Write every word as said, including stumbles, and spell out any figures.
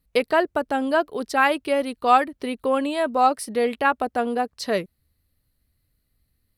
एकल पतंगक ऊँचाई के रिकॉर्ड त्रिकोणीय बॉक्स डेल्टा पतंगक छै।